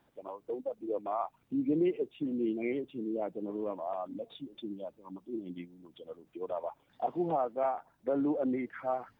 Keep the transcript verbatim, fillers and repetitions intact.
ကျွန်တော်သုံးသပ်ပြီးတော့မှဒီကနေ့အချိန်ကြီးနိုင်ငံရေးအချိန်ကြီးကကျွန်တော်တို့ကလက်ရှိအချိန်ကြီးကကျွန်တော်မသိနိုင်သေးဘူးလို့ကျွန်တော်တို့ပြောတာပါအခုဟာကဘယ်လိုအနေထား